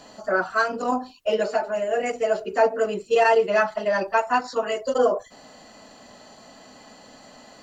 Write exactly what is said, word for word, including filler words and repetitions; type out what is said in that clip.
trabajando en los alrededores del Hospital Provincial y del Ángel del Alcázar, sobre todo